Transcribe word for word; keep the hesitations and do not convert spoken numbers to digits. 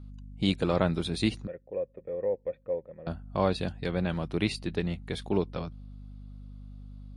Hiigelarenduse sihtmärk ulatub Euroopast kaugemale, Aasia ja Venemaa turistideni, kes kulutavad